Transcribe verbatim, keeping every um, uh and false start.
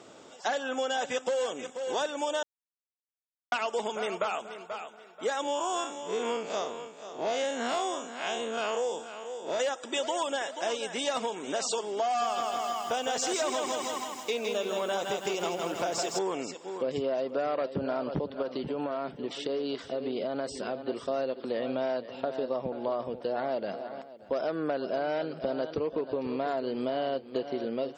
المنافقون والمنافقون بعضهم من بعض يأمرون بالمنكر وينهون عن المعروف ويقبضون أيديهم، نسوا الله فنسيهم، إن المنافقين هم الفاسقون. وهي عبارة عن خطبة جمعة للشيخ أبي أنس عبد الخالق العماد حفظه الله تعالى. وأما الآن فنترككم مع المادة المذكورة.